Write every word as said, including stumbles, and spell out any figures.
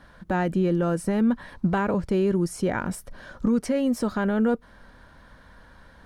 بعدی لازم بر عهده روسیه است. روته این سخنان را